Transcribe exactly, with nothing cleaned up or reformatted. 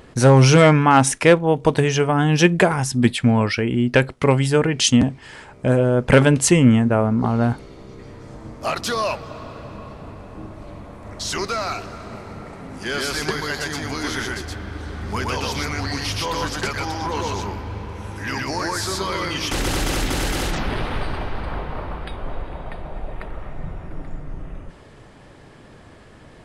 Założyłem maskę, bo podejrzewałem, że gaz być może i tak prowizorycznie, e, prewencyjnie dałem, ale... Артём! Сюда! Если мы хотим выжить, мы должны уничтожить эту угрозу. Любой ценой уничтожить.